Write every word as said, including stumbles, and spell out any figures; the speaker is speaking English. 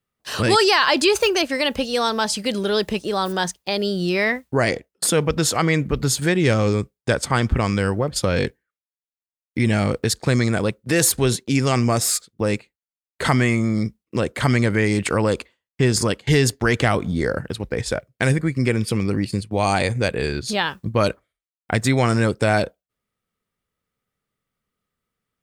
Like, well, yeah, I do think that if you're going to pick Elon Musk, you could literally pick Elon Musk any year. Right. So, but this, I mean, but this video that Time put on their website, you know, is claiming that like this was Elon Musk's like coming, like coming of age, or like his like his breakout year is what they said. And I think we can get into some of the reasons why that is. Yeah. But I do want to note that